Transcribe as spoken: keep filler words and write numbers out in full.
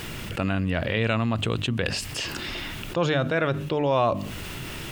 ja Eira Noma George Best. Tosiaan tervetuloa